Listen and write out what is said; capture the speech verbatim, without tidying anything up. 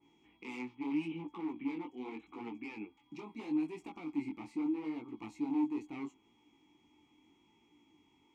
¿Es de origen colombiano o es colombiano? John P., además de esta participación de agrupaciones de Estados Unidos,